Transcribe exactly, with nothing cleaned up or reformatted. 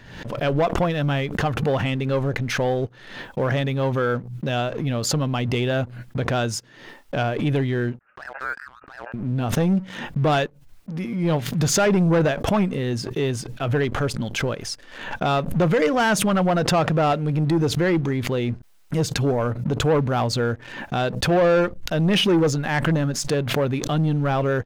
At what point am I comfortable handing over control or handing over, uh, you know, some of my data? Because uh, either you're nothing, but you know, deciding where that point is is a very personal choice. Uh, the very last one I want to talk about, and we can do this very briefly, is Tor, the Tor browser. Uh, Tor initially was an acronym. It stood for the Onion Router.